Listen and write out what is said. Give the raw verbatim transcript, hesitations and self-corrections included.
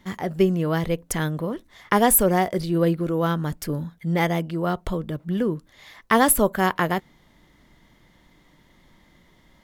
thĩinĩ wa rectangle, agacora riũa igũrũ wa matu na rangi wa powder blue, agacoka aga